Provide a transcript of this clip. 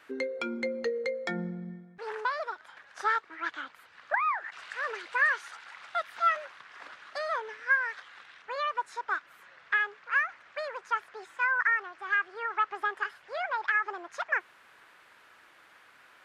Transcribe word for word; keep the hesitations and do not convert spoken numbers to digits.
We made it! Jack Records. Woo! Oh my gosh! It's, um, Ian Hawk. We're the Chipettes. And, well, we would just be so honored to have you represent us. You made Alvin and the Chipmunks.